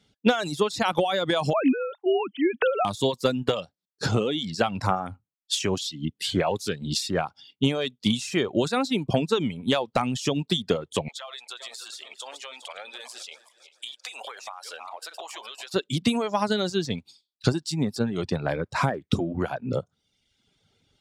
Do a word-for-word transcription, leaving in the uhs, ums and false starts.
那你说恰瓜要不要换呢？我觉得啦，说真的，可以让他休息调整一下，因为的确，我相信彭政闵要当兄弟的总教练这件事情，中信兄弟总教练这件事情一定会发生。这个过去我们就觉得这一定会发生的事情，可是今年真的有点来得太突然了。